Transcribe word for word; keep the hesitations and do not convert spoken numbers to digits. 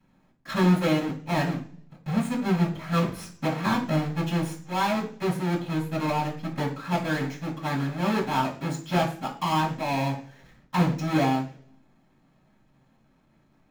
comes in and basically recounts what happened, which is why this is a case that a lot of people cover in true crime or know about, is just the oddball idea